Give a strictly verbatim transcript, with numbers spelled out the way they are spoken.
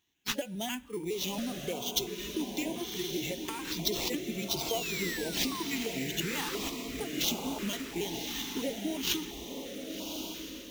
da Macroregião Nordeste, no termo de repasse de cento e vinte e sete vírgula cinco milhões de reais para o Instituto Mário Pena. O recurso